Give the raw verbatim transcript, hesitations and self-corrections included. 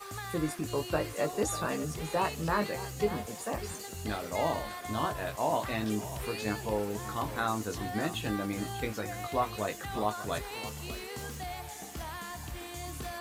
for these people, but at this time, that magic didn't exist. Not at all. Not at all. And, for example, compounds, as we've mentioned, I mean, things like clock-like, flock-like,